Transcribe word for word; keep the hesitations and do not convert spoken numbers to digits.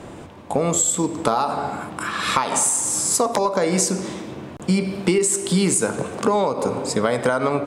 consultar raiz. Só coloca isso e pesquisa. Pronto, você vai entrar num